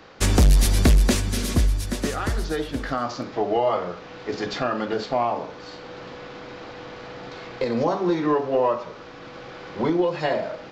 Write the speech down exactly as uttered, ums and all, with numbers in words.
The ionization constant for water is determined as follows. In one liter of water, we will have